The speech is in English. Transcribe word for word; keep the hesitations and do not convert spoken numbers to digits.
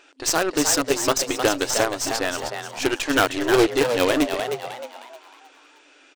Decidedly something must be done to silence these animals, should it turn out he really did know anything.